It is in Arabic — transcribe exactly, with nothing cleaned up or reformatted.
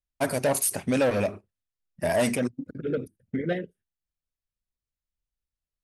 معاك هتعرف تستحملها ولا لا؟ يعني ايا كان اللي انت بتقدر تستحملها.